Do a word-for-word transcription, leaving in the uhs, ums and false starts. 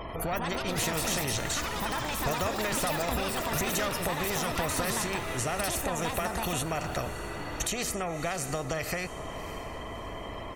Dokładnie im się przyjrzeć. Podobny samochód widział w pobliżu posesji zaraz po wypadku z Martą. Wcisnął gaz do dechy